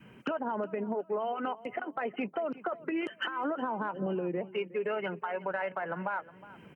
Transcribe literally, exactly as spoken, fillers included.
รถเฮามันเป็นหกล้อเนาะสิข้างไปสิต้นก็ปีดหาวรถเฮาหักหมดเลยเด้ติดอยู่เด้อยังไปบ่ได้ไปลำบาก